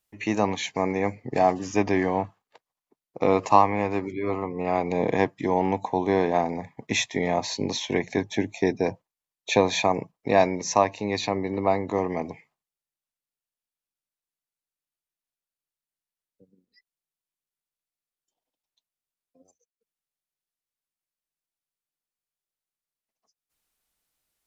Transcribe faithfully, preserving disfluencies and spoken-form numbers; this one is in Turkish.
V P danışmanıyım. Yani bizde de yoğun. Ee, tahmin edebiliyorum yani hep yoğunluk oluyor yani iş dünyasında sürekli Türkiye'de çalışan yani sakin geçen birini ben görmedim.